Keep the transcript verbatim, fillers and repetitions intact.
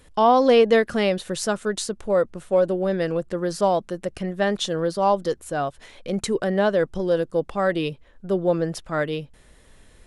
All laid their claims for suffrage support before the women, with the result that the convention resolved itself into another political party, the Woman's Party.